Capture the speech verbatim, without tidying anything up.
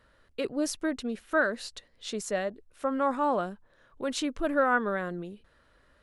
"It whispered to me first," she said, "from Norhala, when she put her arm around me.